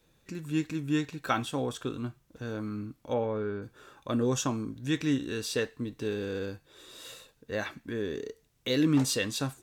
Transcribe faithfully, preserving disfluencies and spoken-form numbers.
virkelig, virkelig, virkelig grænseoverskridende. Øhm, og, øh, og noget, som virkelig øh, satte mit, øh, ja, øh, alle mine sanser